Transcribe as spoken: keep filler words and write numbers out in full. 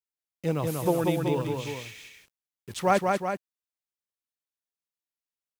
in a, in a thorny, thorny bush. bush. It's right, right, right.